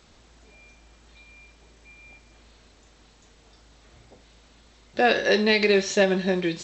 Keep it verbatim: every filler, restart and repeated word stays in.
That a negative seven hundred